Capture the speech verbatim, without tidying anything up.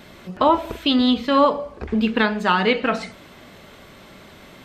Ho finito di pranzare, però